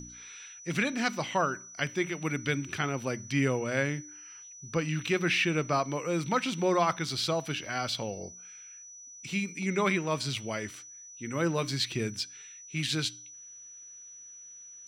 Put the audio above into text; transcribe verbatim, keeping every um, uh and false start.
If it didn't have the heart, I think it would have been kind of like D O A. But you give a shit about Mo- as much as MODOK is a selfish asshole. He, you know, he loves his wife. You know, he loves his kids. He's just